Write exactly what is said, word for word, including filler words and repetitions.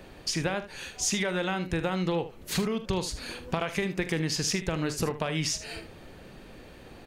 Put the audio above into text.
siga adelante dando frutos para gente que necesita nuestro país.